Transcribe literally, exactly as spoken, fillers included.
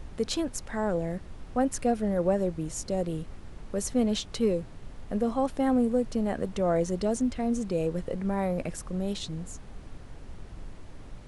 The chintz parlor, once Governor Weatherby's study, was finished too, and the whole family looked in at the doors a dozen times a day with admiring exclamations.